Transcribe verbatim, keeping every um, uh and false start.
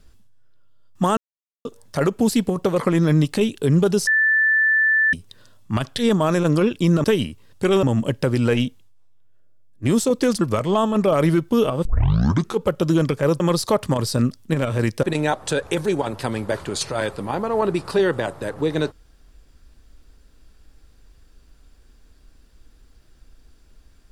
தடுப்பூசி போட்டவர்களின் எண்ணிக்கை எண்பது. மற்றைய மாநிலங்கள் இன்னத்தை பிரதமம் எட்டவில்லை. நியூ சவுத் வேல்ஸ் வரலாம் என்ற அறிவிப்பு விடுக்கப்பட்டது என்ற கருத்தமர் ஸ்காட் மாரிசன் நிராகரித்தார். Up to everyone coming back to Australia at the moment. I want to be clear about that. We're going to